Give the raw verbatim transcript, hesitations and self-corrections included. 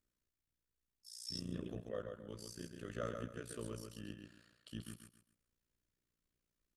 Sim, eu concordo com você, porque eu já vi pessoas que, que